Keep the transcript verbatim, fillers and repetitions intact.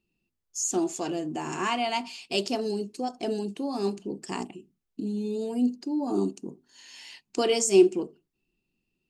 São fora da área, né? É que é muito, é muito amplo, cara. Muito amplo. Por exemplo.